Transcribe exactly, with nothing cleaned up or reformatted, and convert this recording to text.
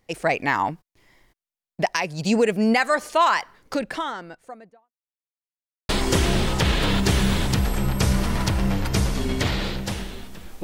life right now that I, you would have never thought could come from a dog.